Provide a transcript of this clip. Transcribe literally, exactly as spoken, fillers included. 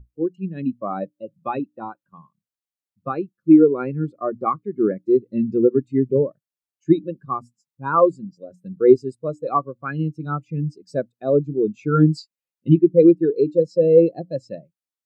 fourteen ninety-five at Byte dot com. Byte clear aligners are doctor-directed and delivered to your door. Treatment costs thousands less than braces, plus they offer financing options, accept eligible insurance, and you can pay with your H S A, F S A.